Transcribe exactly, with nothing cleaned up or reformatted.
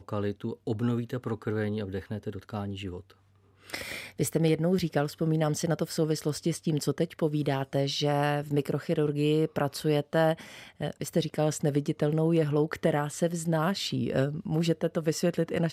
lokalitu, obnovíte prokrvení a vdechnete do tkání život. Vy jste mi jednou říkal, vzpomínám si na to v souvislosti s tím, co teď povídáte, že v mikrochirurgii pracujete, vy jste říkal, s neviditelnou jehlou, která se vznáší. Můžete to vysvětlit i